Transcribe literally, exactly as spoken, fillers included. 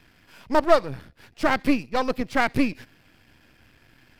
My brother, Tri-Pete. Y'all look at Tri-Pete.